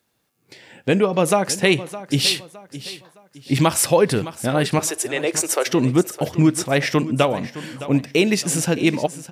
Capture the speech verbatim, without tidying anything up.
Wenn du aber sagst, hey, ich, ich, ich mach's heute, ja, ich mach's jetzt in den nächsten zwei Stunden, wird's auch nur zwei Stunden dauern. Und ähnlich ist es halt eben auch